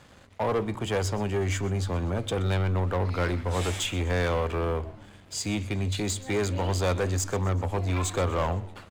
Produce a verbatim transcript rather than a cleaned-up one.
और अभी कुछ ऐसा मुझे इशू नहीं समझ में, चलने में नो डाउट गाड़ी बहुत अच्छी है और सीट के नीचे स्पेस बहुत ज़्यादा है जिसका मैं बहुत यूज़ कर रहा हूँ।